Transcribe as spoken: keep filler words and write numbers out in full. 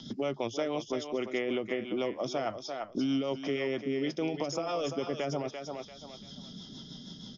tipo de consejos, pues porque lo que, lo, o sea, lo que viviste en un pasado es lo que te hace más.